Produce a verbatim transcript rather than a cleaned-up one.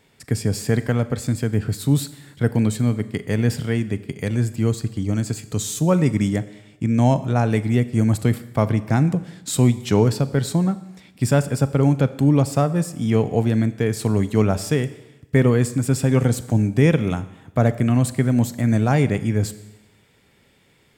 que se acerca a la presencia de Jesús, reconociendo de que Él es Rey, de que Él es Dios y que yo necesito su alegría y no la alegría que yo me estoy fabricando. ¿Soy yo esa persona? Quizás esa pregunta tú la sabes y yo obviamente solo yo la sé, pero es necesario responderla para que no nos quedemos en el aire y después